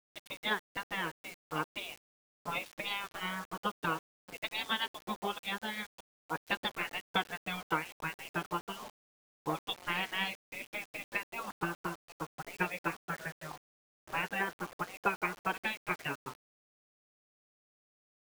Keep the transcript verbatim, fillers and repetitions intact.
चीजें अच्छे से आती आती है, तो इसलिए मैं मतलब इसलिए मैंने तुमको कॉल किया था कि अच्छे से मैनेज कर लेते हो, टाइम मैं नहीं कर पाता हूँ और तुम नए नए स्किल भी सीख लेते हो, साथ साथ कंपनी का भी काम कर लेते हो। मैं तो यार कंपनी का काम करके ही थक जाता हूँ।